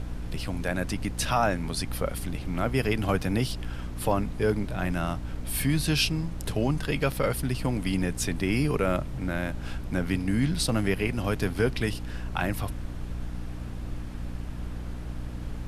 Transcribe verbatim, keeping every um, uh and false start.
deiner digitalen Musikveröffentlichung. Na, wir reden heute nicht von irgendeiner physischen Tonträgerveröffentlichung wie eine C D oder eine, eine Vinyl, sondern wir reden heute wirklich einfach